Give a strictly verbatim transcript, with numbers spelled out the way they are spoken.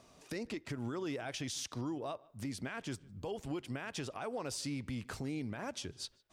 think it could really actually screw up these matches, both which matches I want to see be clean matches.